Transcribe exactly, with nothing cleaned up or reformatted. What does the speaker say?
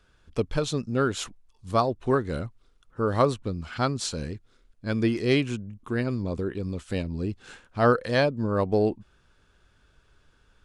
The peasant nurse Valpurga, her husband Hanse, and the aged grandmother in the family are admirable